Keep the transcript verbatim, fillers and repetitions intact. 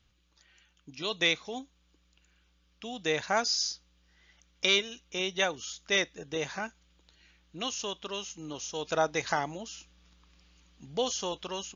Yo dejo, tú dejas, él, ella, usted deja, nosotros, nosotras dejamos, vosotros,